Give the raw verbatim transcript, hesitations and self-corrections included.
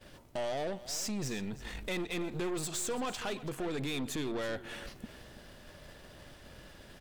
all season. And, and there was so much hype before the game, too, where